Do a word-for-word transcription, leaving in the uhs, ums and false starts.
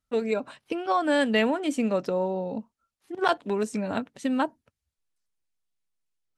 저기요. 신 거는 레몬이신 거죠? 신맛 모르시나? 신맛?